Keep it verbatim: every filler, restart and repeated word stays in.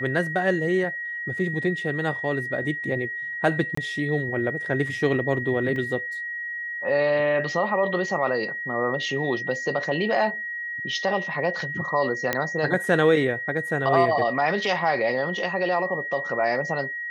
الناس بقى اللي هي مفيش بوتنشال منها خالص بقى دي بت- يعني هل بتمشيهم ولا بتخليه في الشغل برضو ولا ايه بالظبط؟ أه بصراحه برضه بيصعب عليا، ما بمشيهوش، بس بخليه بقى يشتغل في حاجات خفيفه خالص، يعني مثلا حاجات ثانويه حاجات ثانويه اه كده. ما يعملش اي حاجه، يعني ما يعملش اي حاجه ليها علاقه بالطبخ بقى، يعني مثلا